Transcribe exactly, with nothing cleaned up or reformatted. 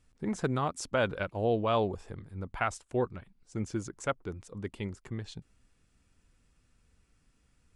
Things had not sped at all well with him in the past fortnight since his acceptance of the king's commission.